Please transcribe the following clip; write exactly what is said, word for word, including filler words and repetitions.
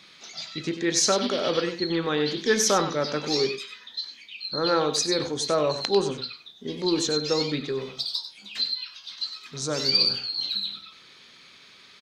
И теперь самка, обратите внимание, теперь самка атакует. Она вот сверху встала в позу и будет сейчас долбить его. Замерла.